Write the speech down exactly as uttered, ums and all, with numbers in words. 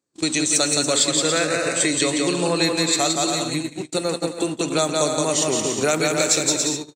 স্থানীয়বাসীরা সেই জঙ্গলমহলের শালবনী ভীমপুর থানার প্রত্যন্ত গ্রাম পদ্মাসর গ্রামের কাছে